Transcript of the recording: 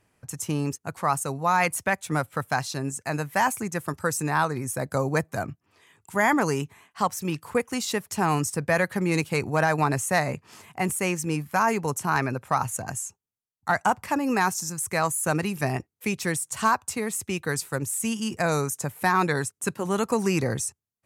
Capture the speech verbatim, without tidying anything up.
to teams across a wide spectrum of professions and the vastly different personalities that go with them. Grammarly helps me quickly shift tones to better communicate what I want to say and saves me valuable time in the process. Our upcoming Masters of Scale Summit event features top-tier speakers from C E Os to founders to political leaders.